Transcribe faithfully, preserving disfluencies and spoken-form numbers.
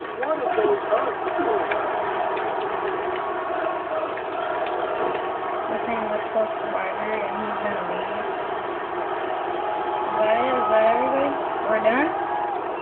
saying what's close to Roger and he's gonna leave. Is that it? Is that everybody? We're done?